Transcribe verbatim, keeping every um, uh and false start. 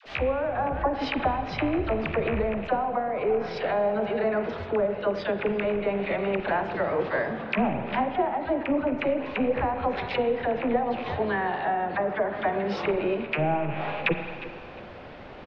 Voor uh, participatie, dat het voor iedereen betaalbaar is, uh, dat iedereen ook het gevoel heeft dat ze kunnen meedenken en meepraten erover. Ja. Heb je eigenlijk nog een tip die je graag had gekregen toen jij was begonnen uh, bij het werk bij het ministerie? Ja.